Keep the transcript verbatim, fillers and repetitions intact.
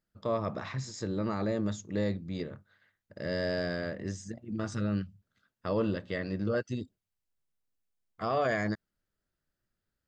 هبقى حاسس ان انا عليا مسؤولية كبيرة. آه ازاي مثلا؟ هقول لك يعني دلوقتي. اه يعني